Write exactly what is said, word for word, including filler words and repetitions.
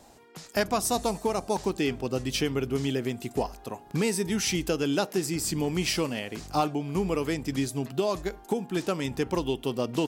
È passato ancora poco tempo da dicembre duemilaventiquattro, mese di uscita dell'attesissimo Missionary, album numero venti di Snoop Dogg, completamente prodotto da